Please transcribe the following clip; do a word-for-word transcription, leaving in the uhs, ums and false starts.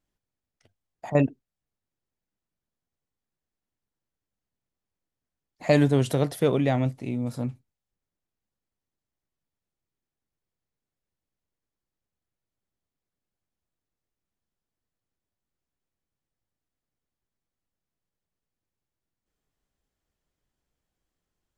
حلو. حلو، طب اشتغلت فيها، قول لي عملت ايه مثلا.